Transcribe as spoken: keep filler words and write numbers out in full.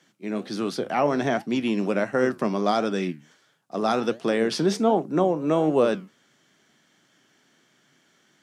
You know, because it was an hour and a half meeting. And what I heard from a lot of the, a lot of the players, and it's no, no, no, uh,